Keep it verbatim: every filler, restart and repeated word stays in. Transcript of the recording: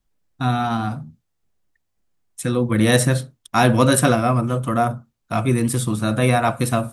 हाँ। चलो बढ़िया है सर। आज बहुत अच्छा लगा, मतलब थोड़ा काफी दिन से सोच रहा था यार आपके साथ